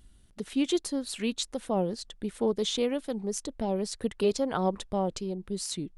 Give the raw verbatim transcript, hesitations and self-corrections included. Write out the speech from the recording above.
The fugitives reached the forest before the sheriff and Mister Parris could get an armed party in pursuit.